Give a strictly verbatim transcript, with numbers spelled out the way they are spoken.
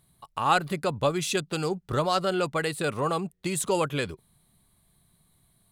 ఆర్థిక భవిష్యత్తును ప్రమాదంలో పడేసే రుణం తీసుకోవట్లేదు.